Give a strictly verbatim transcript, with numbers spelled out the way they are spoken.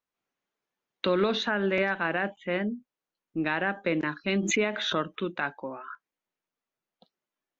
Tolosaldea Garatzen Garapen Agentziak sortutakoa.